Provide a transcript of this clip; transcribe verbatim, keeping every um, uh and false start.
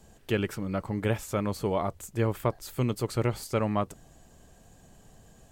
liksom under kongressen och så, att det har funnits också röster om att